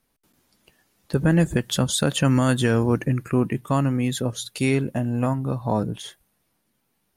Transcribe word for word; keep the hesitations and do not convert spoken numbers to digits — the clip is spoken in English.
The benefits of such a merger would include economies of scale and longer hauls.